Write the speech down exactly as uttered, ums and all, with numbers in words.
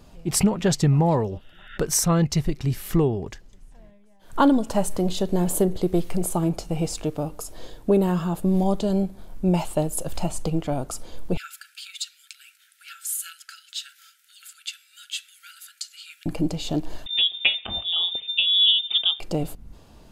It's not just immoral, but scientifically flawed. Animal testing should now simply be consigned to the history books. We now have modern methods of testing drugs. We have computer modelling, we have cell culture, all of which are much more relevant to the human condition.